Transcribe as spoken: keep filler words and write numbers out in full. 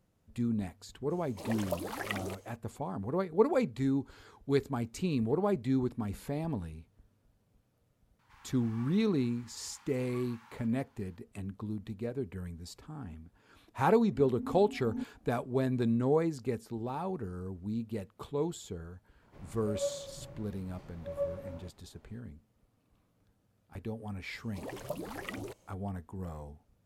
do next? What do I do uh, at the farm? What do I what do I do with my team? What do I do with my family to really stay connected and glued together during this time? How do we build a culture that when the noise gets louder, we get closer versus splitting up and, and just disappearing? I don't want to shrink. I want to grow.